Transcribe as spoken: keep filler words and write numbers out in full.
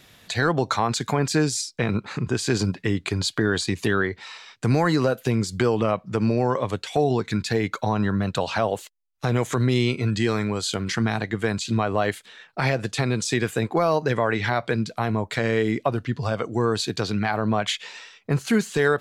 terrible consequences, and this isn't a conspiracy theory, the more you let things build up, the more of a toll it can take on your mental health. I know for me, in dealing with some traumatic events in my life, I had the tendency to think, well, they've already happened. I'm okay. Other people have it worse. It doesn't matter much. And through therapy,